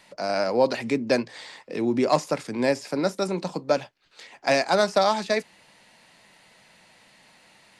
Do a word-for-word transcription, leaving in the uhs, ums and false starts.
آه واضح جدا وبيأثر في الناس، فالناس لازم تاخد بالها. آه انا صراحة شايف